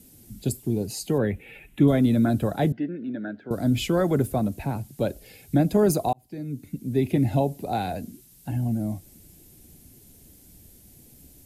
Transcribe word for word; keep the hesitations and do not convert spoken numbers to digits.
just through that story. Do I need a mentor? I didn't need a mentor. I'm sure I would have found a path, but mentors often, they can help, uh, I don't know,